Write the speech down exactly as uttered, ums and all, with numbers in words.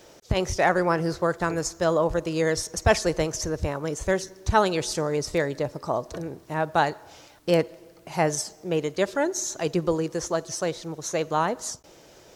thanks to everyone who's worked on this bill over the years, especially thanks to the families. There's, telling your story is very difficult, and, uh, but it has made a difference. I do believe this legislation will save lives.